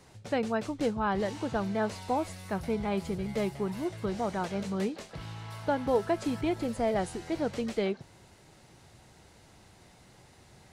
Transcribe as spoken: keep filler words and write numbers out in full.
Vẻ ngoài không thể hòa lẫn của dòng Neo Sports cà phê này trở nên đầy cuốn hút với màu đỏ đen mới. Toàn bộ các chi tiết trên xe là sự kết hợp tinh tế